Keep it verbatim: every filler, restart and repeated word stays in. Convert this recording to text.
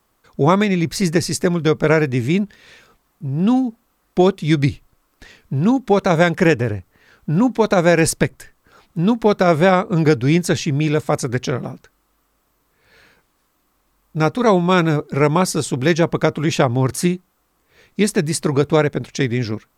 Oamenii lipsiți de sistemul de operare divin nu pot iubi, nu pot avea încredere, nu pot avea respect, nu pot avea îngăduință și milă față de celălalt. Natura umană rămasă sub legea păcatului și a morții este distrugătoare pentru cei din jur.